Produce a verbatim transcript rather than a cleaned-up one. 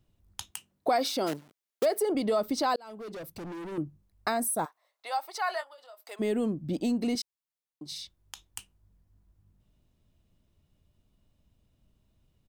Question: Wetin be the official language of Cameroon? Answer: The official language of Cameroon be English.